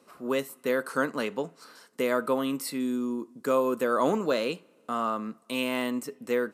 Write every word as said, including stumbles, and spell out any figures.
with their current label. They are going to go their own way, um, and they're